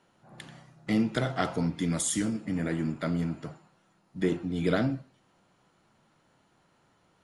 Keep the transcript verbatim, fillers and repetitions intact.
Entra a continuación en el ayuntamiento de Nigrán.